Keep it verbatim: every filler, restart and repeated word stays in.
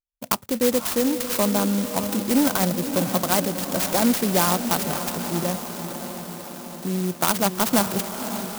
abgebildet sind, sondern auch die Inneneinrichtung verbreitet das ganze Jahr Fasnachtsgefühle. Die Basler Fasnacht ist